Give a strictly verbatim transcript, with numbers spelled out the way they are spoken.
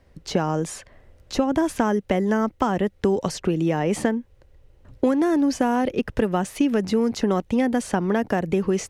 Charles ਚੌਦਾਂ ਸਾਲ ਪਹਿਲਾਂ ਭਾਰਤ ਤੋਂ ਆਸਟ੍ਰੇਲੀਆ ਆਏ ਸਨ। ਉਹਨਾਂ ਅਨੁਸਾਰ ਇੱਕ ਪ੍ਰਵਾਸੀ ਵਜੋਂ ਚੁਣੌਤੀਆਂ ਦਾ ਸਾਹਮਣਾ ਕਰਦੇ ਹੋਏ